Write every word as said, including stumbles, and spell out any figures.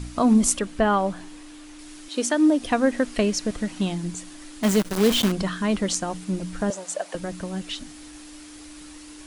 Oh, Mister Bell!" She suddenly covered her face with her hands, as if wishing to hide herself from the presence of the recollection.